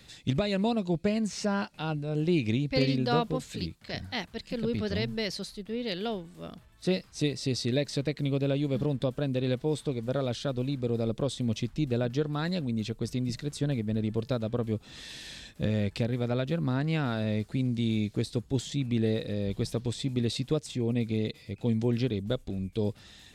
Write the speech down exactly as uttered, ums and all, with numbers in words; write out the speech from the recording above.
Il Bayern Monaco pensa ad Allegri per, per il, il dopo Flick, Flick. Eh, perché lui capito? potrebbe sostituire Love. Sì, sì, sì, sì, l'ex tecnico della Juve pronto a prendere il posto, che verrà lasciato libero dal prossimo C T della Germania, quindi c'è questa indiscrezione che viene riportata proprio eh, che arriva dalla Germania, e eh, quindi questo possibile, eh, questa possibile situazione che coinvolgerebbe appunto